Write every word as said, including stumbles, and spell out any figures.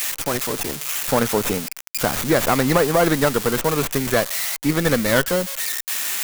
twenty fourteen. twenty fourteen. Gotcha. Yes, I mean, you might you might have been younger, but it's one of those things that, even in America,